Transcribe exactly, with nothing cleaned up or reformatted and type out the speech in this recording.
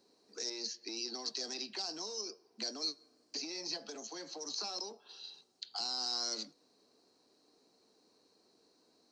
este, norteamericano, ganó la presidencia, pero fue forzado a